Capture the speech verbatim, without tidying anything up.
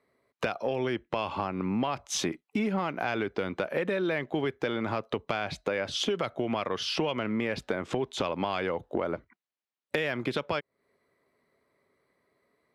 Tämä oli pahan matsi. Ihan älytöntä. Edelleen kuvittelin hattu päästä ja syvä kumarrus Suomen miesten futsal-maajoukkueelle. E M-kisapaikka.